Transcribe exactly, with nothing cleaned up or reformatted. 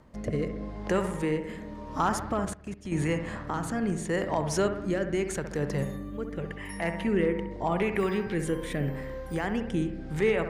थे, तब वे आसपास की चीज़ें आसानी से ऑब्जर्व या देख सकते थे। मेथड एक्यूरेट ऑडिटरी परसेप्शन, यानी कि वे